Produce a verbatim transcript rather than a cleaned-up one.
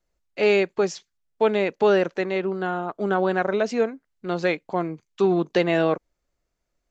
eh, pues pone- poder tener una, una buena relación, no sé, con tu tenedor